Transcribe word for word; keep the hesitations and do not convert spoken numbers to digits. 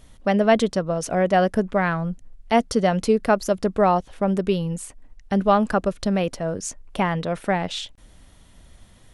When the vegetables are a delicate brown, add to them two cups of the broth from the beans and one cup of tomatoes, canned or fresh.